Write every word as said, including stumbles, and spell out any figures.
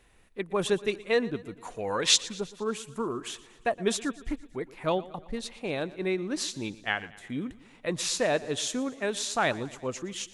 It was at the end of the chorus to the first verse that Mister Pickwick held up his hand in a listening attitude and said as soon as silence was restored,